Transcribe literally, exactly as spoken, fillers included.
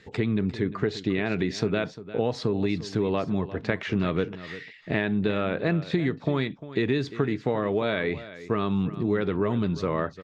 kingdom to Christianity. So that also leads to a lot more protection of it. And uh, and to your point, it is pretty far away from where the Romans are.